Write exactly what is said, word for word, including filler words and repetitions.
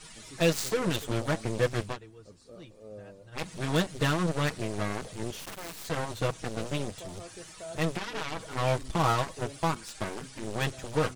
As soon as we reckoned everybody was asleep that night, we went down Lightning Road and shut ourselves up in the lean-to, and got out our pile of box fire and went to work.